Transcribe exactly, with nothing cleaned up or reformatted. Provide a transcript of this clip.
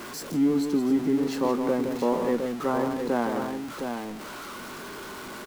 used to within a short time for a prime time.